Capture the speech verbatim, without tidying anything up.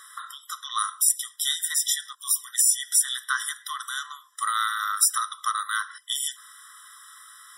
a ponta do lápis, que o que é investido dos municípios ele está retornando para o estado do Paraná e